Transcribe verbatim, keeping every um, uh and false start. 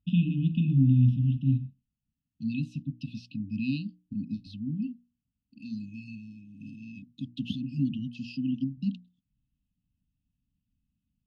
ليكي اللي شغلت ايه؟ انا لسه كنت في اسكندريه من اسبوع. آه، كنت بصراحه مضغوط في الشغل جدا.